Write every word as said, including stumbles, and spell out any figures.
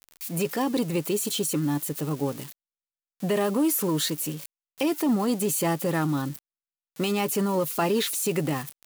Декабрь две тысячи семнадцатого года. Дорогой слушатель, это мой десятый роман. Меня тянуло в Париж всегда,